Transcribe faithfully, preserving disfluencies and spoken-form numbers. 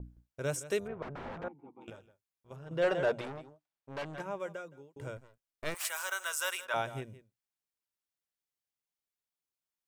रस्ते में वॾा वॾा जबल, वहंदड़ नदियूं, नंढा वॾा ॻोठ ऐं शहर नज़र ईंदा आहिनि।